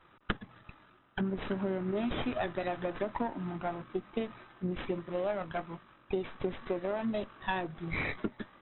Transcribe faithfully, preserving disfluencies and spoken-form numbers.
Amasohoro menshi agaragaza ko umugabo afite imisemburo y'abagabo (testosterone) ihagije